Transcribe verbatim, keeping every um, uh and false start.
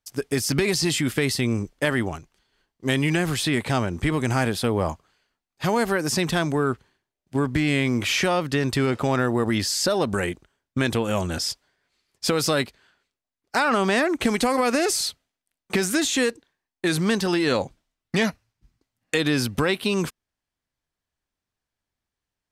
it's the biggest issue facing everyone. Man, you never see it coming. People can hide it so well. However, at the same time, we're we're being shoved into a corner where we celebrate mental illness. So it's like, I don't know, man. Can we talk about this? Because this shit is mentally ill. Yeah. It is breaking